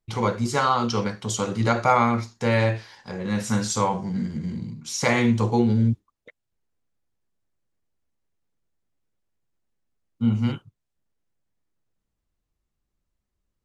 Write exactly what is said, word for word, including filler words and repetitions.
trovo a disagio, metto soldi da parte, eh, nel senso, mm, sento comunque. Mhm.